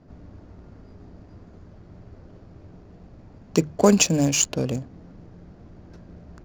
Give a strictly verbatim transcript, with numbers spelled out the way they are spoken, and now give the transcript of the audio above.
ты конченная что ли